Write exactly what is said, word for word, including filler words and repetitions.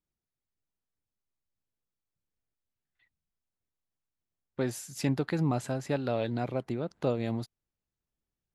Pues siento que es más hacia el lado de narrativa, todavía